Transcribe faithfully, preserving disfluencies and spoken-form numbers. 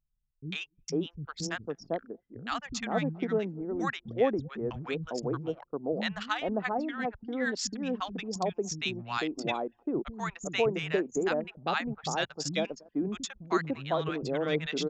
eighteen percent this year. Now they're tutoring nearly forty kids with a waitlist for more. And the high-impact tutoring appears to be helping students statewide, too. According to state data, seventy-five percent of students who took part in the Illinois Tutoring Initiative